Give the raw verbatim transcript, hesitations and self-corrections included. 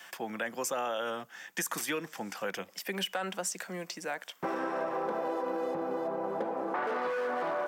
Punkt, ein großer äh, Diskussionspunkt heute. Ich bin gespannt, was die Community sagt.